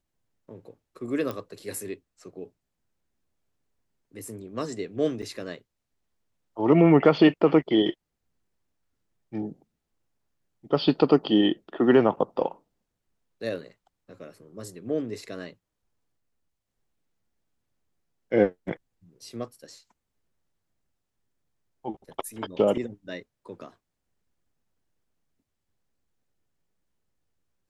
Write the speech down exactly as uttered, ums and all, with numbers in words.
なんかくぐれなかった気がする、そこ。別にマジで門でしかない。俺も昔行った時、うん、昔行った時くぐれなかったわ。だよね。だからそのマジで門でしかない。ええ。閉まってたし。じゃあ次の次の問題行こうか。